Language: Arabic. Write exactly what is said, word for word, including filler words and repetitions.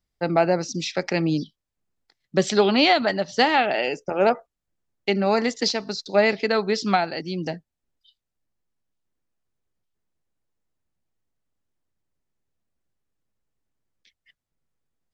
كان بعدها بس مش فاكره مين. بس الاغنيه بقى نفسها استغربت ان هو لسه شاب صغير كده وبيسمع القديم ده.